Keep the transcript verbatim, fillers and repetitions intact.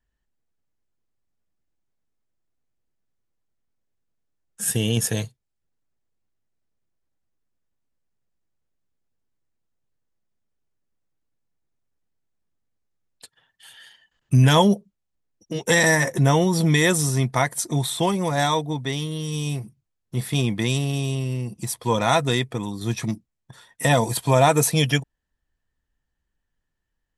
Sim, sim. Não, um, é, não os mesmos impactos. O sonho é algo bem, enfim, bem explorado aí pelos últimos. É, explorado assim, eu digo